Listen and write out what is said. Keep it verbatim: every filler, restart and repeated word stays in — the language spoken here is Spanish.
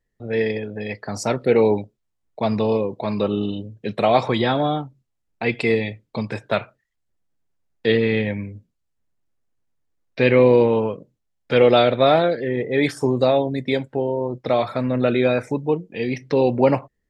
de, de descansar, pero cuando, cuando el, el trabajo llama, hay que contestar. Eh, pero, pero la verdad, eh, he disfrutado mi tiempo trabajando en la liga de fútbol. He visto buenos